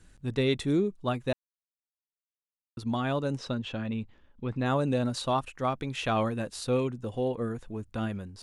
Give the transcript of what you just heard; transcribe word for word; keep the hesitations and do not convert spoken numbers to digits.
The day, too, like that, was mild and sunshiny, with now and then a soft dropping shower that sowed the whole earth with diamonds.